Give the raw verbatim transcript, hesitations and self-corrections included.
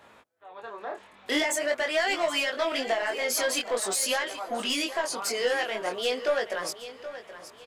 La Secretaría de Gobierno brindará atención psicosocial, jurídica, subsidio de arrendamiento, de transporte.